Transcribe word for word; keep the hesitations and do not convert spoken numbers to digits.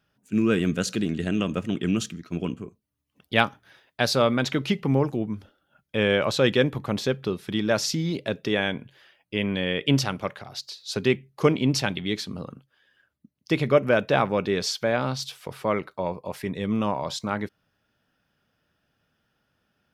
finde ud af, jamen, hvad skal det egentlig handle om, hvad for nogle emner skal vi komme rundt på? Ja, altså man skal jo kigge på målgruppen, øh, og så igen på konceptet, fordi lad os sige, at det er en, en uh, intern podcast, så det er kun internt i virksomheden. Det kan godt være der, hvor det er sværest for folk at, at finde emner og snakke